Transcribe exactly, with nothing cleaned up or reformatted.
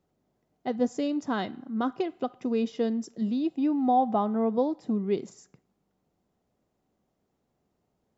At the same time, market fluctuations leave you more vulnerable to risk.